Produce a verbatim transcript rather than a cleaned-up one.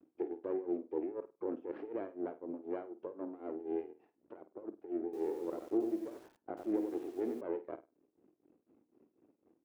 secretario de Interior, consejera en la Comunidad Autónoma de Transporte y de Obra Pública, ha sido presidenta de CAP.